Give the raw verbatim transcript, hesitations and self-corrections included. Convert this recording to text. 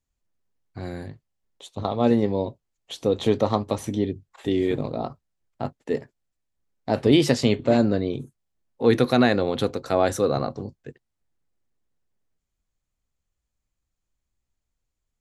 はい。ちょっとあまりにも、ちょっと中途半端すぎるっていうのがあって。あと、いい写真いっぱいあるのに、置いとかないのもちょっとかわいそうだなと思って。